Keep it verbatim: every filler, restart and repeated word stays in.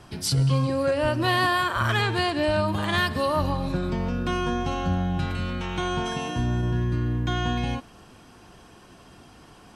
Checking you with me, honey, baby, when I go home.